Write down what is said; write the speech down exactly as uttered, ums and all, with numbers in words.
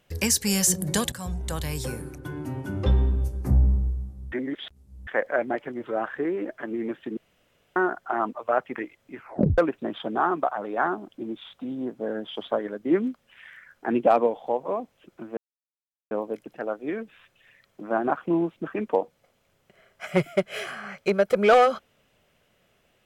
s b s dot com dot a u. מייקל מזרחי, אני נסיעה, עברתי לישראל לפני שנה בעלייה עם אשתי ושלושה ילדים. אני גר ברחובות ועובד בתל אביב, ואנחנו שמחים פה. אם אתם לא